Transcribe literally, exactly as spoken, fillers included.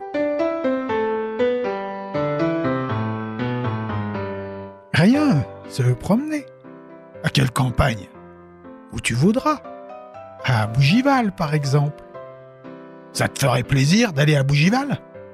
Rien, se promener. À quelle campagne? Où tu voudras. À Bougival, par exemple. Ça te ferait plaisir d'aller à Bougival ?